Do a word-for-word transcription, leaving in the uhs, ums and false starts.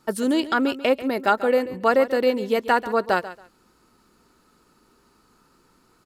आजुनूय आमी एकामेकां कडेन बरे तरेन येतात वतात.